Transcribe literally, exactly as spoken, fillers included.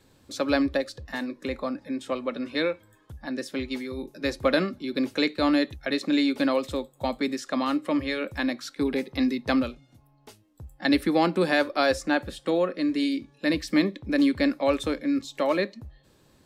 Sublime Text and click on install button here, and this will give you this button. You can click on it. Additionally, you can also copy this command from here and execute it in the terminal. And if you want to have a Snap Store in the Linux Mint, then you can also install it.